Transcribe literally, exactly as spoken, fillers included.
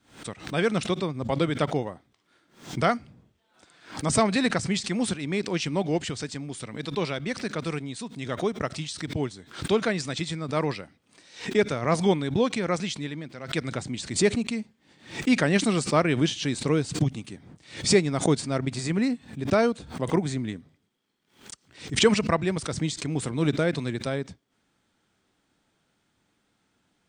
Наверное, что-то наподобие такого. Да? На самом деле космический мусор имеет очень много общего с этим мусором. Это тоже объекты, которые не несут никакой практической пользы. Только они значительно дороже. Это разгонные блоки, различные элементы ракетно-космической техники и, конечно же, старые вышедшие из строя спутники. Все они находятся на орбите Земли, летают вокруг Земли. И в чем же проблема с космическим мусором? Ну, летает он и летает.